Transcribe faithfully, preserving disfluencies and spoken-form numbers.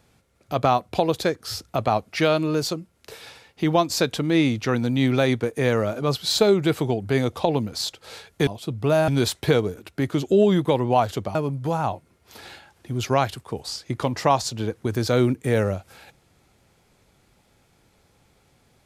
about politics, about journalism. He once said to me during the New Labour era, it must be so difficult being a columnist in this period because all you've got to write about is Brown. He was right, of course. He contrasted it with his own era